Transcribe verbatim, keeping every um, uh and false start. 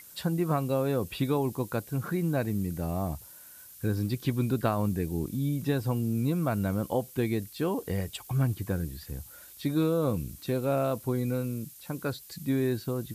천디 반가워요. 비가 올 것 같은 흐린 날입니다. 그래서 이제 기분도 다운되고 이재성님 만나면 업 되겠죠? 예, 조금만 기다려주세요. 지금 제가 보이는 창가 스튜디오에서 지금